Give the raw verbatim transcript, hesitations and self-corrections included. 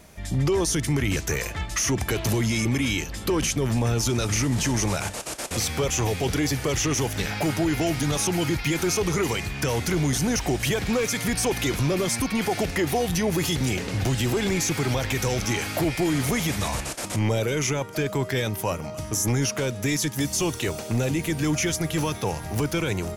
Досить мріяти. Шубка твоєї мрії точно в магазинах «Жемчужина». З першого по тридцять перше жовтня купуй Волді на суму від п'ятсот гривень та отримуй знижку п'ятнадцять відсотків на наступні покупки Волді у вихідні. Будівельний супермаркет Волді. Купуй вигідно. Мережа аптек «Океанфарм». Знижка десять відсотків на ліки для учасників АТО, ветеранів,